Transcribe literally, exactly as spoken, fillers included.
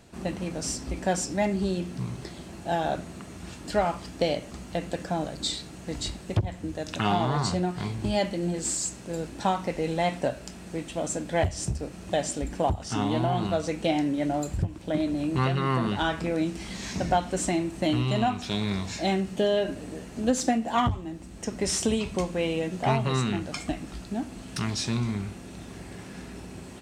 That he was, because when he uh, dropped dead at the college, which it happened at the ah, college, you know, mm-hmm. he had in his uh, pocket a letter which was addressed to Wesley Clausen, ah. you know, and was again, you know, complaining mm-hmm. and, and arguing about the same thing, mm, you know. Geez. And uh, this went on and took his sleep away and all mm-hmm. this kind of thing, you know. I see.